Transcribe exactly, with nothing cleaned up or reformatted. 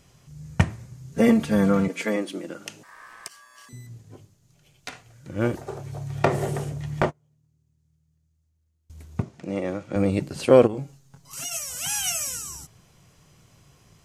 Then turn on your transmitter. Alright. Now, when we hit the throttle,